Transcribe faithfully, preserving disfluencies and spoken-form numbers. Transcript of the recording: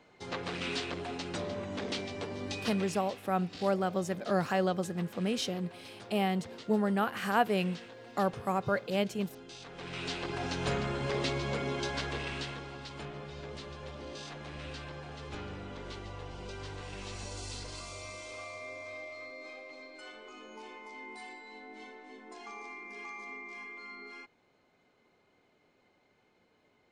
can result from poor levels of or high levels of inflammation. And when we're not having our proper anti